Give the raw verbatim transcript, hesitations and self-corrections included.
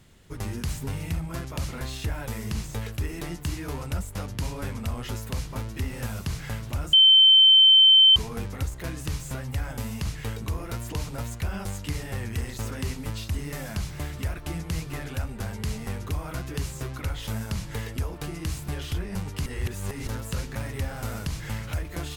Будет с ним, мы попрощались. Впереди у нас с тобой множество побед. Поз***й проскользим санями. Город словно в сказке, верь своей мечте. Яркими гирляндами город весь украшен. Елки и снежинки все загорят. Харьков